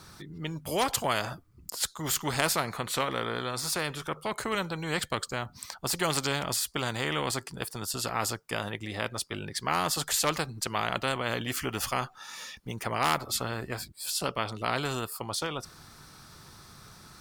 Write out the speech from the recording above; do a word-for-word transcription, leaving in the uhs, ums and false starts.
min bror, tror jeg, skulle, skulle have sig en konsol, eller, eller, og så sagde jeg, du skal prøve at købe den, den nye Xbox der. Og så gjorde han så det, og så spillede han Halo, og så efter noget tid, så, ah, så gad han ikke lige have den og spille den ikke så meget, og så solgte han den til mig, og der var jeg lige flyttet fra min kammerat, og så jeg sad bare i sådan en lejlighed for mig selv, og